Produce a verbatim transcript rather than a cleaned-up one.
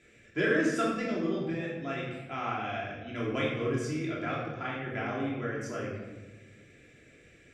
There is something a little bit like, uh, you know, White Lotus-y about the Pioneer Valley where it's like